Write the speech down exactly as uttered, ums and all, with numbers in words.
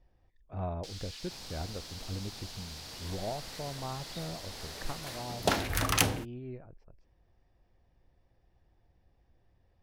äh, unterstützt werden. Das sind alle möglichen RAW-Formate, aus den Kameras, als als